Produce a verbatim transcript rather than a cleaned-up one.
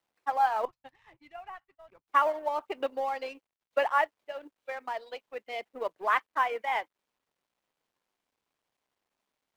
Hello. You don't have to go to your power walk in the morning, but I'm known to wear my liquid there to a black tie event.